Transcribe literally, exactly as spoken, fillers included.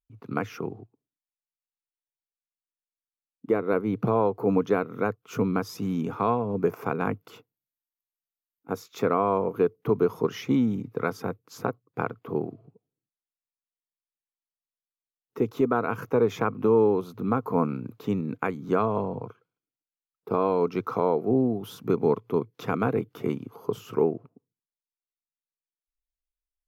مشو. گر روی پاک و مجرد چو مسیحا به فلک، از چراغ تو به خورشید رسد صد پرتو. تکیه بر اختر شب دزد مکن کین عیار، تاج کاووس ببرد و کمر کیخسرو.